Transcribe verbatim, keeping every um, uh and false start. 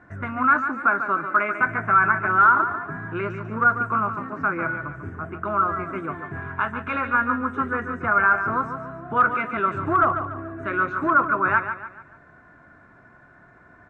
Tengo una super sorpresa que se van a quedar, les juro, así con los ojos abiertos, así como los hice yo. Así que les mando muchos besos y abrazos, porque se los juro, se los juro que voy a...